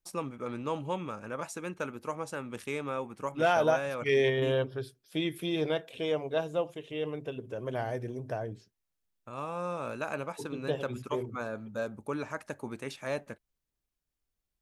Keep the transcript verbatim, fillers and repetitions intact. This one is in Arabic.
اصلا بيبقى منهم هم؟ انا بحسب انت اللي بتروح مثلا بخيمه وبتروح لا لا، بالشوايه في والحاجات دي. في في في هناك خيم جاهزة، وفي خيم انت اللي بتعملها عادي اللي انت عايزه. اه لا، انا بحسب ممكن ان انت تحجز بتروح خيمة. م- ب- بكل حاجتك وبتعيش حياتك.